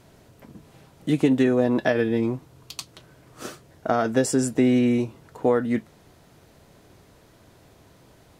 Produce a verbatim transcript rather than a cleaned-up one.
you can do in editing. Uh, this is the cord you